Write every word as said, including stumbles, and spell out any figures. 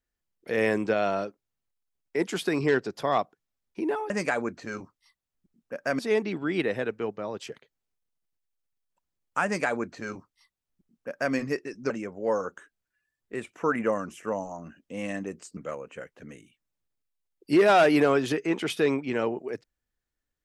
And uh, interesting here at the top, he now I think I would too. I mean, Andy Reid ahead of Bill Belichick. I think I would too. I mean, the body of work is pretty darn strong, and it's Belichick to me. Yeah, you know, it's interesting. You know, it,